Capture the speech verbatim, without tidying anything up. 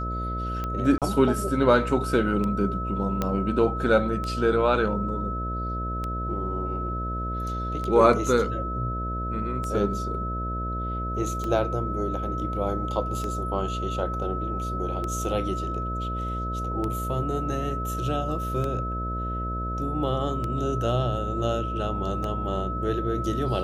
Bir de Ama solistini ben çok seviyorum Dedüplüman'ın abi. Bir de o klarnetçileri var ya onların. Hmm. Peki Bu böyle hatta eskilerden, hı hı, söyle evet, söyle. eskilerden böyle hani İbrahim Tatlıses'in falan şey şarkılarını bilir misin? Böyle hani sıra geceleridir. İşte Urfa'nın etrafı dumanlı dağlar, aman aman. Böyle böyle geliyor mu